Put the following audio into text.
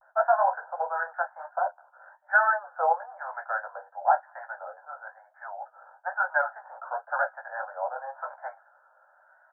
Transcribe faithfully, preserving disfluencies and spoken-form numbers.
I found also some other interesting facts. During filming, Ewan McGregor made lightsaber noises as he dueled. This was noticed and corrected early on, and in some cases